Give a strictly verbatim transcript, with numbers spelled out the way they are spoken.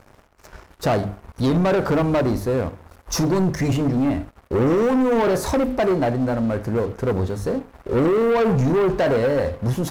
자, 옛말에 그런 말이 있어요. 죽은 귀신 중에 오, 유월에 서리빨이 나린다는 말 들어, 들어보셨어요? 오월, 유월 달에 무슨